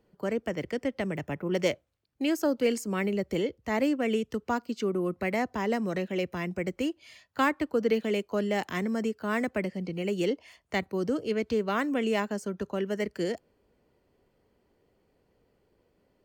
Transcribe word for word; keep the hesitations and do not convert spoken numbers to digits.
குறைப்பதற்கு திட்டமிடப்பட்டுள்ளது. New south Wales மாநிலத்தில் தரைவழி துப்பாக்கிச்சூடு உட்பட பல முறைகளை பயன்படுத்தி காட்டுக் குதிரைகளை கொல்ல அனுமதி காணப்படுகின்ற நிலையில் தற்போது இவற்றை வான்வழியாக சுட்டுக் கொள்வதற்கு